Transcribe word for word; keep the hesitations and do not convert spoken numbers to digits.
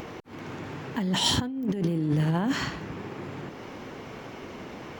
Alhamdulillah.